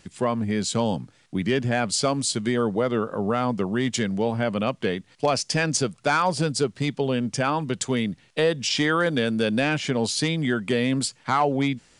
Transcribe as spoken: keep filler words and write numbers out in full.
from his home. We did have some severe weather around the region. We'll have an update. Plus, tens of thousands of people in town between Ed Sheeran and the National Senior Games. How we